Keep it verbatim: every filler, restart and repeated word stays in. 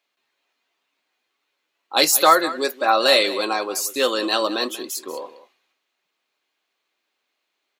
I started with ballet when I was still in elementary school.